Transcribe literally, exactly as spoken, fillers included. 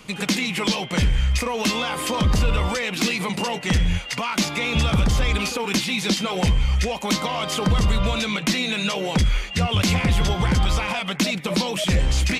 cathedral open. Throw a left hook to the ribs, leave him broken. Box game, levitate him so that Jesus know him. Walk with God so everyone in Medina know him. Y'all are casual rappers, I have a deep devotion. Speak